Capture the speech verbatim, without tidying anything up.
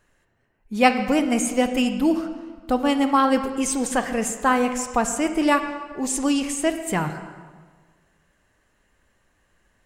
Якби не Святий Дух, то ми не мали б Ісуса Христа як Спасителя у своїх серцях.